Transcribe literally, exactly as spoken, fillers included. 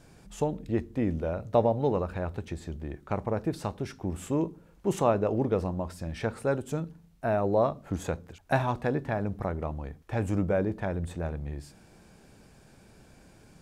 Son yeddi ildə davamlı olaraq həyata keçirdiyi korporativ satış kursu bu sahədə uğur qazanmaq istəyən şəxslər üçün əla fürsətdir. Əhatəli təlim proqramı, təcrübəli təlimçilərimiz,